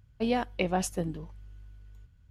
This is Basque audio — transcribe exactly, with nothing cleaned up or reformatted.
Gaia ebazten du.